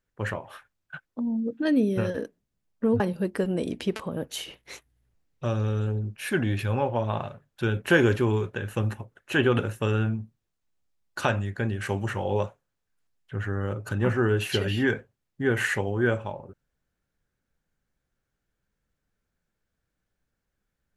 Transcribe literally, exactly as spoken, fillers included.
不少。哦，那你嗯如果你会跟哪一批朋友去？嗯，呃去旅行的话，对这个就得分朋，这就得分，看你跟你熟不熟了。就是肯定哦，是确实。选越越熟越好的。